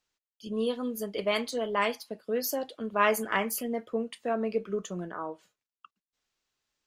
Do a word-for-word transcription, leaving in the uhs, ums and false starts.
Die Nieren sind eventuell leicht vergrößert und weisen einzelne punktförmige Blutungen auf.